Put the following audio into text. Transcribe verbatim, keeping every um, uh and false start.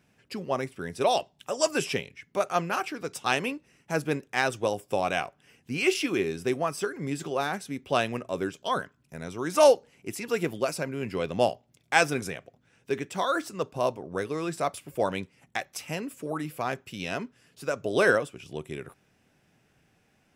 to one experience at all. I love this change, but I'm not sure the timing has been as well thought out. The issue is they want certain musical acts to be playing when others aren't, and as a result, it seems like you have less time to enjoy them all. As an example, the guitarist in the pub regularly stops performing at ten forty-five p m so that Boleros, which is located